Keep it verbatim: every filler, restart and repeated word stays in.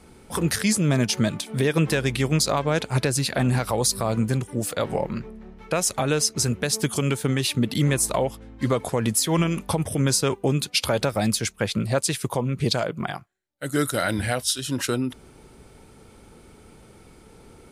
Auch im Krisenmanagement während der Regierungsarbeit hat er sich einen herausragenden Ruf erworben. Das alles sind beste Gründe für mich, mit ihm jetzt auch über Koalitionen, Kompromisse und Streitereien zu sprechen. Herzlich willkommen, Peter Altmaier. Herr Göke, einen herzlichen schönen